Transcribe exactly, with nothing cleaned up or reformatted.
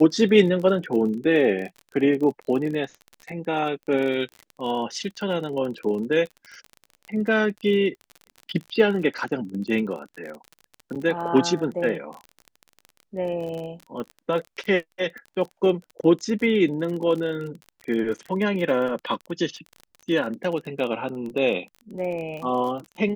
고집이 있는 거는 좋은데, 그리고 본인의 생각을 어, 실천하는 건 좋은데, 생각이 깊지 않은 게 가장 문제인 것 같아요. 근데 아, 고집은 네. 세요. 네. 어떻게 조금 고집이 있는 거는 그 성향이라 바꾸지 쉽지 않다고 생각을 하는데, 네. 어, 생,